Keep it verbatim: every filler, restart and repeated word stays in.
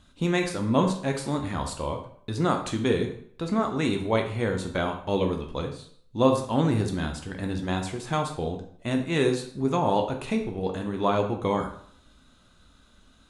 He makes a most excellent house dog, is not too big, does not leave white hairs about all over the place, loves only his master and his master's household, and is, withal, a capable and reliable guard.